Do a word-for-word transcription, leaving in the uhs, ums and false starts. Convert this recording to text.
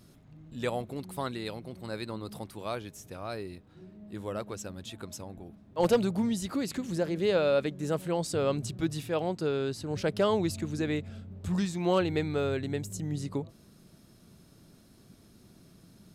les rencontres, enfin les rencontres qu'on avait dans notre entourage, et cetera. Et, et voilà quoi, ça a matché comme ça en gros. En termes de goûts musicaux, est-ce que vous arrivez euh, avec des influences euh, un petit peu différentes euh, selon chacun, ou est-ce que vous avez plus ou moins les mêmes, euh, les mêmes styles musicaux ?